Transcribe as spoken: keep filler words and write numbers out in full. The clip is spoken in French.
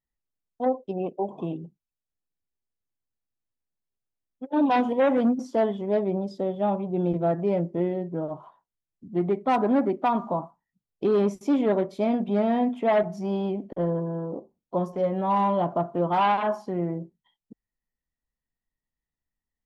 Ok, ok. Non, moi, je vais venir seule, je vais venir seule. J'ai envie de m'évader un peu, de, de détendre, de me détendre, quoi. Et si je retiens bien, tu as dit euh, concernant la paperasse, euh,